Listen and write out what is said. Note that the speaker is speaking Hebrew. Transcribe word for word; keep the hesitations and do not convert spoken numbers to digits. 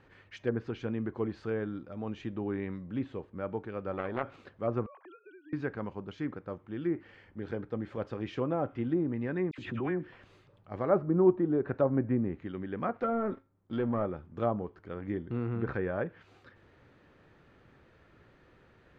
שתים עשרה שנים בכל ישראל, המון שידורים, בלי סוף, מהבוקר עד הלילה, ואז עבר כמה חודשים, כתב פלילי, מלחמת המפרץ הראשונה, טילים, עניינים, שידורים, אבל אז בינו אותי לכתב מדיני, כאילו מלמטה למעלה, דרמות כרגיל בחיי.